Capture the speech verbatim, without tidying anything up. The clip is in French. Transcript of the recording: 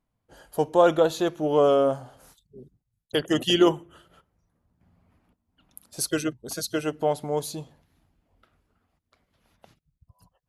Faut pas le gâcher pour euh, quelques kilos. C'est ce que je, c'est ce que je pense moi aussi.